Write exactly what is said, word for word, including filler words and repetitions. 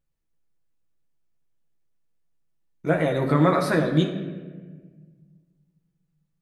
لا يعني وكمان اصلا يعني مين